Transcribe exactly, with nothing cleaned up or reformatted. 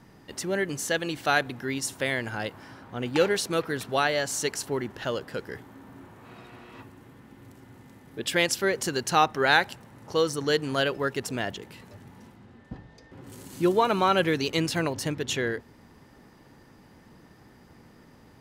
at two hundred seventy-five degrees Fahrenheit on a Yoder Smokers Y S six forty pellet cooker. But transfer it to the top rack, close the lid and let it work its magic. You'll want to monitor the internal temperature